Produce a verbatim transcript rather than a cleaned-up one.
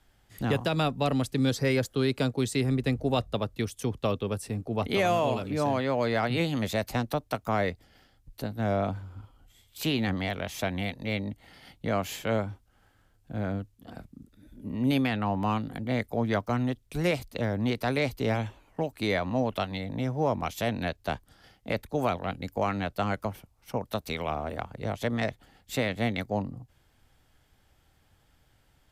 Joo. Ja tämä varmasti myös heijastuu ikään kuin siihen, miten kuvattavat just suhtautuvat siihen kuvattavan joo, olemiseen. Joo, joo, ja ihmisethän totta kai t- äh, siinä mielessä, niin, niin jos äh, äh, nimenomaan ne, joka nyt lehti, äh, niitä lehtiä luki ja muuta, niin, niin huomasi sen, että et kuvalla niin kuin annetaan aika suurta tilaa ja, ja se, me, se, se niin kuin